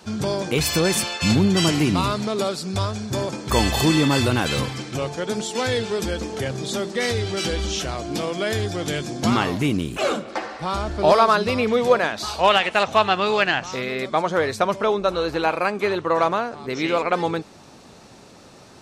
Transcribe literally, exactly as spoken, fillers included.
Esto es Mundo Maldini con Julio Maldonado. Maldini. Hola Maldini, muy buenas. Hola, ¿qué tal Juanma? Muy buenas. Eh, vamos a ver, estamos preguntando desde el arranque del programa, debido sí. al gran momento